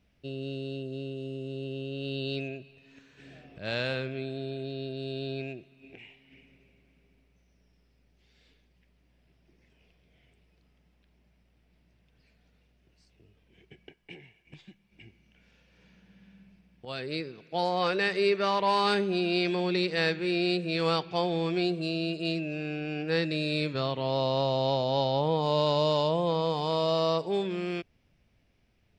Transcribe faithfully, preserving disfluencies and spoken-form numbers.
آمين. وإذ قال إبراهيم لأبيه وقومه إنني براء